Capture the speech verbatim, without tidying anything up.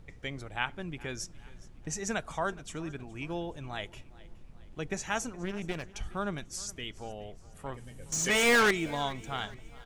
things would happen, because this isn't a card that's really been legal in like like this hasn't really been a tournament staple for a very long time.